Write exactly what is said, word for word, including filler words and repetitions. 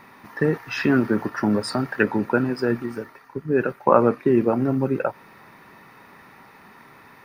Komite ishinzwe gucunga Centre Gubwa neza yagize ati “Kubera ko ababyeyi bamwe muri abo